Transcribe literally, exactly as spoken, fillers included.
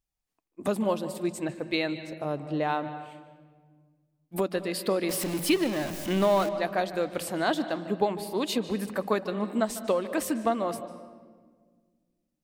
возможность выйти на хэппи-энд для вот этой истории с элитидами, но для каждого персонажа там в любом случае будет какой-то ну настолько судьбоносный.